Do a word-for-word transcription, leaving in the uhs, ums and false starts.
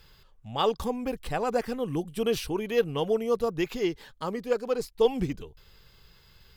মালখম্বের খেলা দেখানো লোকজনের শরীরের নমনীয়তা দেখে আমি তো একেবারে স্তম্ভিত!